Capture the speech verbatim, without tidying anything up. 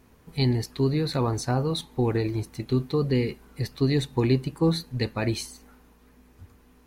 En estudios avanzados por el Instituto de Estudios Políticos de París.